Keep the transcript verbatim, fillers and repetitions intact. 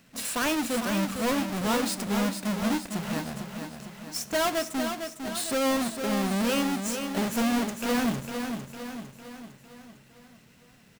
het fijn vindt om een groot beluisterend publiek te hebben. Stel dat die persoon onderneemt en van het kent.